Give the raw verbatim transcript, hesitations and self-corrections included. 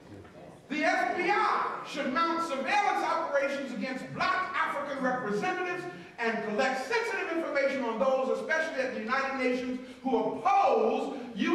The F B I should mount surveillance operations against black African representatives and collect sensitive information on those, especially at the United Nations, who oppose U